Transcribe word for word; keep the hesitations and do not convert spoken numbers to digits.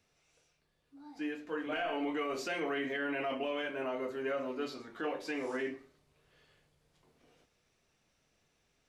What? See, it's pretty loud. I'm going to go with a single reed here, and then I'll blow it, and then I'll go through the other one. This is acrylic single reed.